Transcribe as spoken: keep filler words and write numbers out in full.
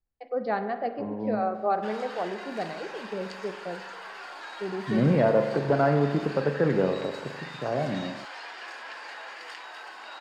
मेरे को जानना था कि कुछ तो गवर्नमेंट ने पॉलिसी बनाई है क्या इसके ऊपर, प्रदूषण नहीं के यार, ऊपर। अब तक बनाई होती तो पता चल गया होता, अब तक कुछ आया नहीं है।